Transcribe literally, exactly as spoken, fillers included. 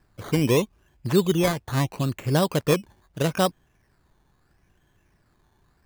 ᱥᱩᱝᱜᱚ ᱡᱩᱜᱽ ᱨᱮᱭᱟᱜ ᱴᱷᱟᱶ ᱠᱷᱚᱱ ᱠᱷᱮᱞᱟᱣ ᱠᱟᱛᱮᱫ ᱨᱟᱠᱟᱵ